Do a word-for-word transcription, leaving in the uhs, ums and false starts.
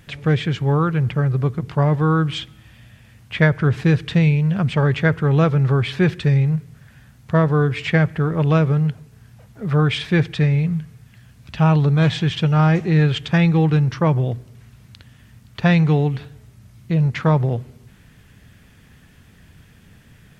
His precious word and turn to the book of Proverbs, chapter fifteen. I'm sorry, chapter eleven, verse fifteen. Proverbs chapter eleven, verse fifteen. The title of the message tonight is Tangled in Trouble. Tangled in Trouble.